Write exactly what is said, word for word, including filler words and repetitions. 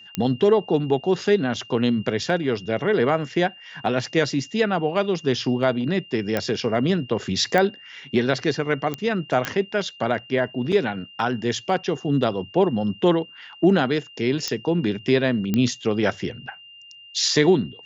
Montoro convocó cenas con empresarios de relevancia a las que asistían abogados de su gabinete de asesoramiento fiscal y en las que se repartían tarjetas para que acudieran al despacho fundado por Montoro una vez que él se convirtiera en ministro de Hacienda. Segundo,